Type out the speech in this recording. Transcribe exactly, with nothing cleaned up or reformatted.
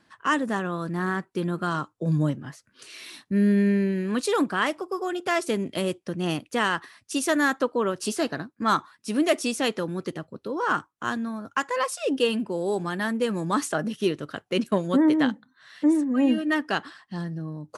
あるだろうなっていうのが思います。うーん、もちろん外国語に対して、えーっとね、じゃあ小さなところ、小さいかなまあ自分では小さいと思ってたことは、あの、新しい言語を学んでもマスターできると勝手に思ってた。うん。うそうんいううん。なんか、あの、